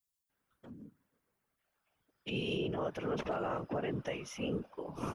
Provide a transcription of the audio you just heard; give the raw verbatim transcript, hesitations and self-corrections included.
Y nosotros nos pagaban cuarenta y cinco.